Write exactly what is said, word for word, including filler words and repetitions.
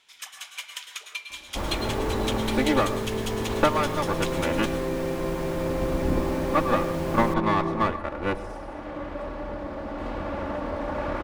次は下回りのご説明です。まずはフロントの足回りからです。